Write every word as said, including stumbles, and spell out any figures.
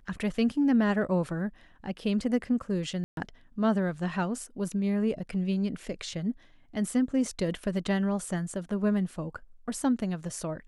After thinking the matter over, I came to the conclusion that Mother of the House was merely a convenient fiction and simply stood for the general sense of the womenfolk, or something of the sort.